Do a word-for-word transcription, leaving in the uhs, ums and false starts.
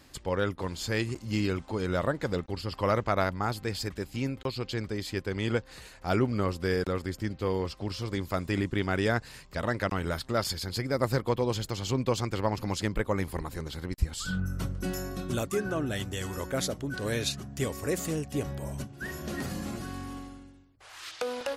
por el Consell y el, el arranque del curso escolar para más de setecientos ochenta y siete mil alumnos de los distintos cursos de infantil y primaria que arrancan hoy las clases. Enseguida te acerco todos estos asuntos. Antes vamos, como siempre, con la información de servicios. La tienda online de Eurocasa punto es te ofrece el tiempo.